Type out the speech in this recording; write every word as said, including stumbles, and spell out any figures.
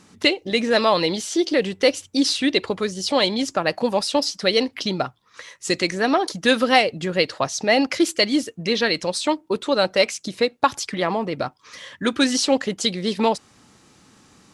T. L'examen en hémicycle du texte issu des propositions émises par la Convention citoyenne climat. Cet examen, qui devrait durer trois semaines, cristallise déjà les tensions autour d'un texte qui fait particulièrement débat. L'opposition critique vivement